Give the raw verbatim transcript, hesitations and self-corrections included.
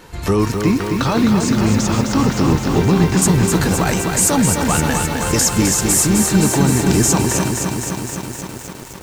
ප්‍රවෘත්ති කාලින සිදුවීම් සහ තොරතුරු ඔබ වෙත සමීප කරවයි. සම්මත වන්න එස් බී එස් සිංහල ගුවන්විදුලිය සමඟ.